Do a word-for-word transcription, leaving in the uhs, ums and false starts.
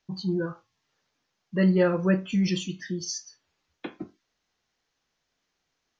continua. — Dahlia, vois-tu, je suis triste.